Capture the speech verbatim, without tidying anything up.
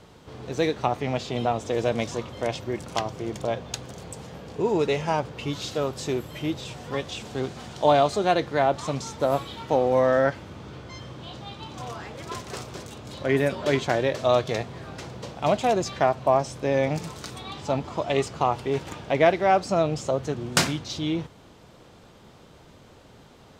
It's like a coffee machine downstairs that makes like fresh brewed coffee, but ooh, they have peach though too. Peach rich fruit. Oh, I also gotta grab some stuff for. Oh, you didn't? Oh, you tried it? Oh, okay. I'm gonna try this Craft Boss thing. Some co iced coffee. I gotta grab some salted lychee.